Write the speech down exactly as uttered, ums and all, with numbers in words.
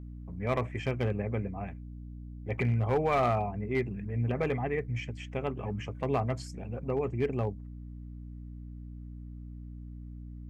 بيعرف يشغل اللعيبه اللي معاه. لكن هو يعني ايه، لان اللعيبه اللي معاه ديت مش هتشتغل او مش هتطلع نفس الاداء دوت غير لو